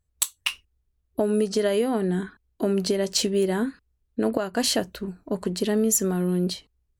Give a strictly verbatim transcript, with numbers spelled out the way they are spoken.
Omu migyera yoona, omugyera Kibira n'ogwakashatu okugira amaizi marungi.